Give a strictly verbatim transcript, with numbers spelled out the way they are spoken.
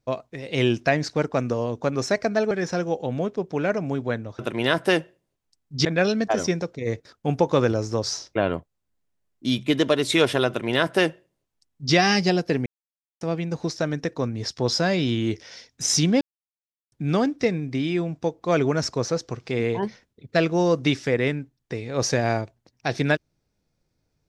O- el Times Square, cuando, cuando sacan algo, es algo o muy popular o muy bueno. ¿Lo terminaste? Generalmente Claro, siento que un poco de las dos. claro. ¿Y qué te pareció? ¿Ya la terminaste? Ya, ya la terminé. Estaba viendo justamente con mi esposa y sí me no entendí un poco algunas cosas porque Ujú. es algo diferente. O sea, al final.